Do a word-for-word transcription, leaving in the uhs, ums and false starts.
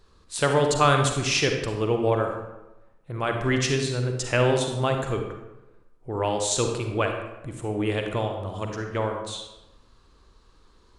Several times we shipped a little water, and my breeches and the tails of my coat were all soaking wet before we had gone the hundred yards.